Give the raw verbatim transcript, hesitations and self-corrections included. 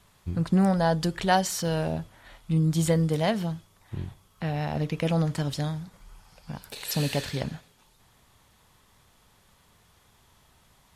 Mmh. Donc nous, on a deux classes euh, d'une dizaine d'élèves mmh. euh, avec lesquels on intervient, voilà, qui sont les quatrièmes.